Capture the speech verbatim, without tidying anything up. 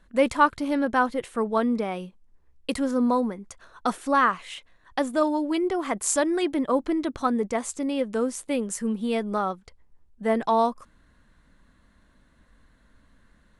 They talked to him about it for one day. It was a moment, a flash, as though a window had suddenly been opened upon the destiny of those things whom he had loved. Then all